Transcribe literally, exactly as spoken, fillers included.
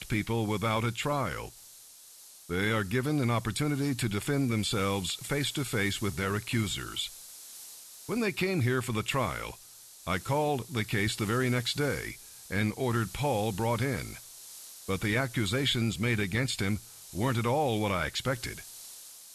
people without a trial. They are given an opportunity to defend themselves face to face with their accusers. When they came here for the trial, I called the case the very next day and ordered Paul brought in. But the accusations made against him weren't at all what I expected.